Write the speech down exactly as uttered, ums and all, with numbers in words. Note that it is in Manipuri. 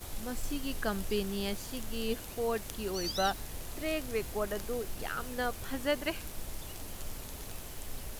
ꯃꯁꯤꯒꯤ ꯀꯝꯄꯦꯅꯤ ꯑꯁꯤꯒꯤ ꯐꯣꯔꯗꯀꯤ ꯑꯣꯏꯕ ꯇ꯭ꯔꯦꯛ ꯔꯦꯀꯣꯔꯗ ꯑꯗꯨ ꯌꯥꯝꯅ ꯐꯖꯗ꯭ꯔꯦ꯫